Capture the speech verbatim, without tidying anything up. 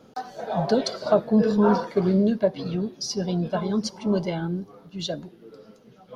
D'autres croient comprendre que le nœud papillon serait une variante plus moderne du jabot.